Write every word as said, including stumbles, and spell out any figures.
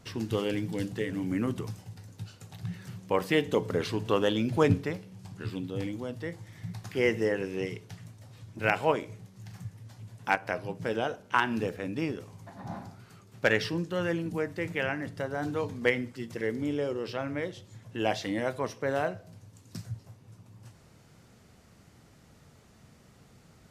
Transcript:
presunto delincuente en un minuto. Por cierto, presunto delincuente, presunto delincuente, que desde Rajoy hasta Cospedal han defendido. Presunto delincuente que le han estado dando veintitrés mil euros al mes la señora Cospedal